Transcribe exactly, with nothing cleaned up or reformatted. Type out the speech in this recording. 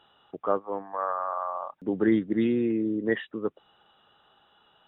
показвам а, добри игри и нещо за